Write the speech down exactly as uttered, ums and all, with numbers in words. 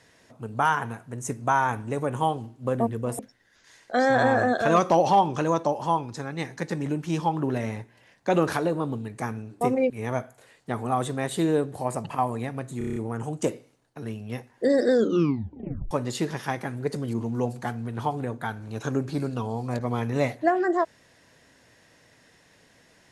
เหมือนบ้านอ่ะเป็นสิบบ้านเรียกเป็นห้องเบอร์หนึ่งถึงเบอร์เออใช่เออเออเออเขาเรียกว่าโต๊ะห้องเขาเรียกว่าโต๊ะห้องฉะนั้นเนี่ยก็จะมีรุ่นพี่ห้องดูแลก็โดนคัดเลือกมาเหมือนเหมือนกันสิทธิ์อย่างเงี้ยแบบอย่างของเราใช่ไหมชื่อพอสำเภาอย่างเงี้ยมันจะอยู่ประมาณห้องเจ็ดอะไรอย่างเงี้ยอืมอืมอืมคนจะชื่อคล้ายๆกันมันก็จะมาอยู่รวมๆกันเป็นห้องเดียวกันเงี้ยทั้งรุ่นพี่รุ่นน้องอะไรประมาณนี้แหละแล้วมันท